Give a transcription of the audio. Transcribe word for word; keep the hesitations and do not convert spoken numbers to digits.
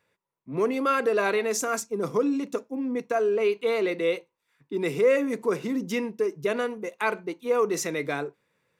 monument de la renaissance ina hollita ummital leyɗele ɗe ina heewi ko hirjinta jananɓe arde ƴeewde Sénégal